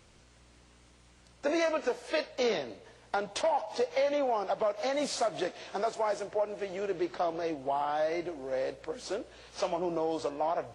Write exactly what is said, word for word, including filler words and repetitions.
To be able to fit in and talk to anyone about any subject. And that's why it's important for you to become a wide-read person, someone who knows a lot of